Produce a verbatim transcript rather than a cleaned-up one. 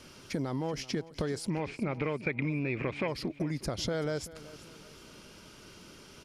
Na moście, to jest most na drodze gminnej w Rososzu, ulica Szelest.